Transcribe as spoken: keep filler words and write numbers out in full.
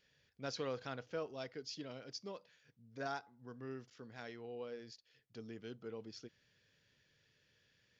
And that's what I kind of felt like. It's, you know, it's not that removed from how you always delivered, but obviously